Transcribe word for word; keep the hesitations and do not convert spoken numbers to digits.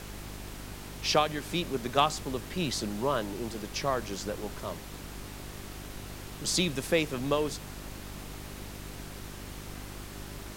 Shod your feet with the gospel of peace and run into the charges that will come. Receive the faith of Moses.